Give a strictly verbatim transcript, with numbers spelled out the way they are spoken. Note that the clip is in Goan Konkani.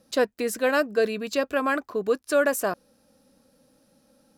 छत्तीसगडांत गरिबीचें प्रमाण खूबच चड आसा.